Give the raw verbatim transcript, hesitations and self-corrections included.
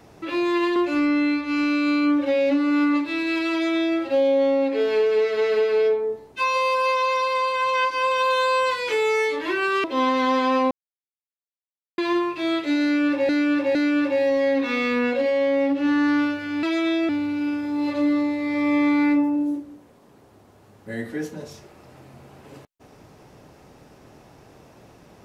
Merry Christmas.